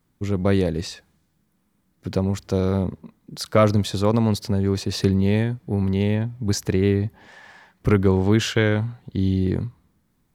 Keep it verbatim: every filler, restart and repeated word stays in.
уже боялись. Потому что с каждым сезоном он становился сильнее, умнее, быстрее, прыгал выше. И